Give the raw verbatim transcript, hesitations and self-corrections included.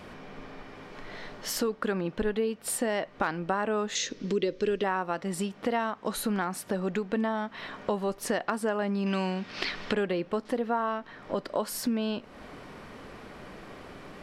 Soukromý prodejce pan Baroš bude prodávat zítra osmnáctého dubna ovoce a zeleninu. Prodej potrvá od osmi